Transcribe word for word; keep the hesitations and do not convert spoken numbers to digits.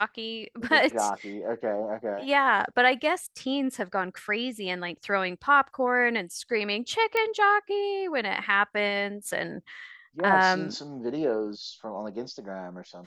jockey, but jockey. Okay, okay. Yeah, but I guess teens have gone crazy and like throwing popcorn and screaming chicken jockey when it happens. And Yeah, I've seen um some videos from on like Instagram or something.